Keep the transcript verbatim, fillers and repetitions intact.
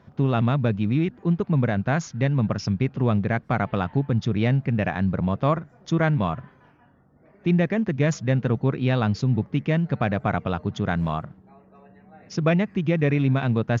waktu lama bagi Wiwit untuk memberantas dan mempersempit ruang gerak para pelaku pencurian kendaraan bermotor, curanmor. Tindakan tegas dan terukur ia langsung buktikan kepada para pelaku curanmor. Sebanyak tiga dari lima anggota